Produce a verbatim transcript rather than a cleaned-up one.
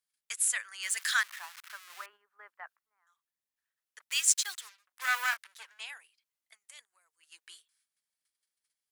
It certainly is a contrast from the way you've lived up to now. But these children will grow up and get married, and then where will you be?